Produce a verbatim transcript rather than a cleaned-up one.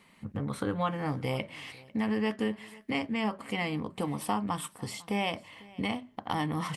でもそれもあれなので、なるべくね、迷惑かけないようにも今日もさ、マスクして、ね、あの、